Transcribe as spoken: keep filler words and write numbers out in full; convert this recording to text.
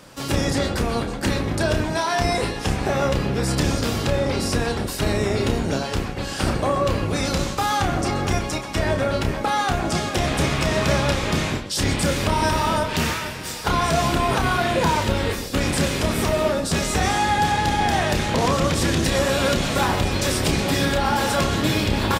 Physical kryptonite, help us to the base and fade light. Oh, we were born to get together, born to get together. She took my arm, I don't know how it happened. We took the floor and she said, oh, don't you dare look back, just keep your eyes on me.